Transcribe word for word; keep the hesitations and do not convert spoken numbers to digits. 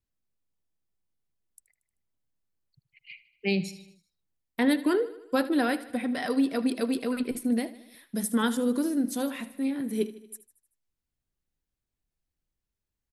ماشي. انا كنت في وقت من الاوقات كنت بحب قوي قوي قوي قوي الاسم ده، بس مع شغل كنت انتشار وحسيت ان انا زهقت.